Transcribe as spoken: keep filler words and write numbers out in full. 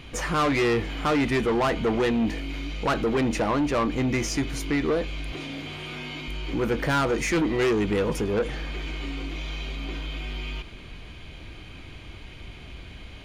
It's how you how you do the like the wind like the wind challenge on Indy Super Speedway with a car that shouldn't really be able to do it.